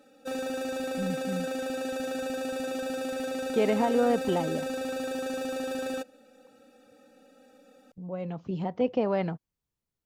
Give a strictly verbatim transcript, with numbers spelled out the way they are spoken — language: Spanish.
¿Quieres algo de playa? Bueno, fíjate que, bueno,